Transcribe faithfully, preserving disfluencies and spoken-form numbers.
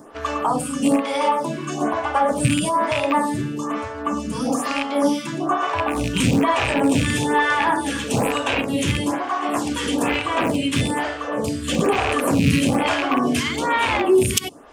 auf Judäa, Palusia Vela, Muslidu, Inakuna, Inakuna,